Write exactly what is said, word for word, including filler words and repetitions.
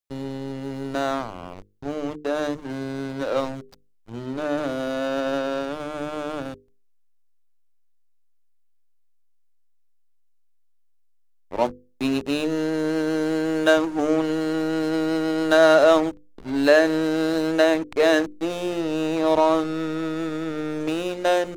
نعبد الأصنام رب إنهن أضللن كثيرا من